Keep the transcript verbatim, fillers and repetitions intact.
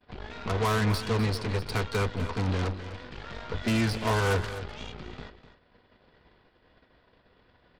My wiring still needs to get tucked up and cleaned up, but these are